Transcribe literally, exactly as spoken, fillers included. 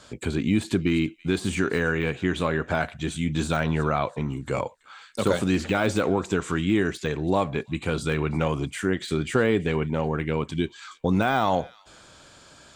because it used to be, this is your area. Here's all your packages. You design your route and you go. Okay. So for these guys that worked there for years, they loved it because they would know the tricks of the trade. They would know where to go, what to do. Well, now